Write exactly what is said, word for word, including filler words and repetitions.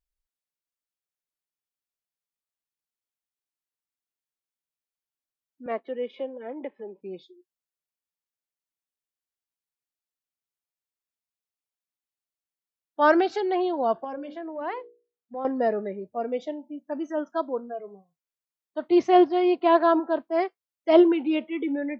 Maturation and differentiation. Formation नहीं हुआ, formation हुआ है बोन मैरो में ही, फॉर्मेशन सभी सेल्स का बोन मैरो में है। तो टी सेल्स जो ये क्या काम करते हैं, सेल मीडिएटेड इम्यूनिटी